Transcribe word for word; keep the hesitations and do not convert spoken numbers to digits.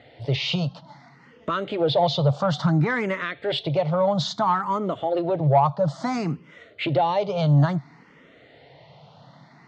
the Sheik. Banki was also the first Hungarian actress to get her own star on the Hollywood Walk of Fame. She died in nineteen